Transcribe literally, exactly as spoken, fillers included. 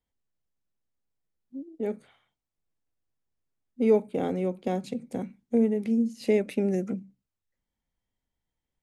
Yok. Yok yani yok gerçekten. Öyle bir şey yapayım dedim.